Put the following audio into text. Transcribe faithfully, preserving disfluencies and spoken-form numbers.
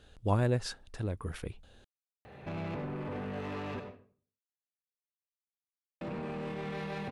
Wireless telegraphy.